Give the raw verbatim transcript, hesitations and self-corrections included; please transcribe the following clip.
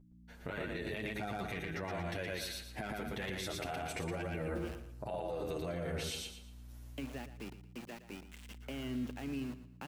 Right, any complicated drawing takes half a day sometimes to render all of the layers. Exactly, exactly. And I mean, I